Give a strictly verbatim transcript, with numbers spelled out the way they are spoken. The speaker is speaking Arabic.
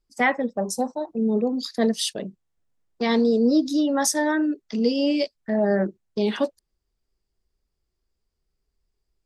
بتاعة الفلسفة الموضوع مختلف شوية. يعني نيجي مثلا ل آه، يعني نحط